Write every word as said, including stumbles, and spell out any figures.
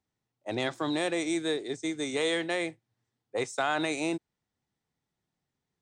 And then from there, they either it's either yay or nay. They sign they end.